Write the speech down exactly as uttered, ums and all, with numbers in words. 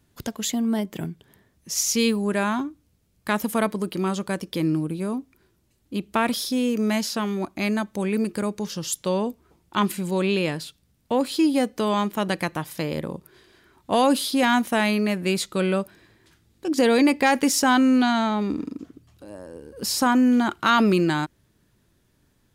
οκτακοσίων μέτρων. Σίγουρα, κάθε φορά που δοκιμάζω κάτι καινούριο, υπάρχει μέσα μου ένα πολύ μικρό ποσοστό αμφιβολίας. Όχι για το αν θα τα καταφέρω, όχι αν θα είναι δύσκολο. Δεν ξέρω, είναι κάτι σαν, σαν άμυνα.